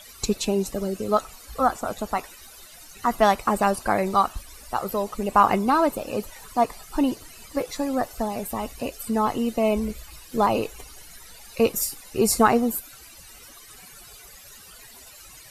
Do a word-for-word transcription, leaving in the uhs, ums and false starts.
to change the way they look, all that sort of stuff. Like, I feel like as I was growing up, that was all coming about, and nowadays, like, honey, literally lip filler is like, it's not even like, it's it's not even